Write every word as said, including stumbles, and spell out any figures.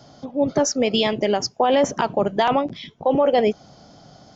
juntas mediante las cuales acordaban cómo organizar